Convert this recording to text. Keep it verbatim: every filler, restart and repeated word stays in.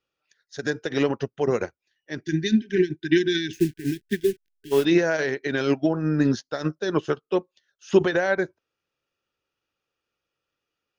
setenta kilómetros por hora. Entendiendo que lo anterior es un pronóstico, podría eh, en algún instante, ¿no es cierto?, superar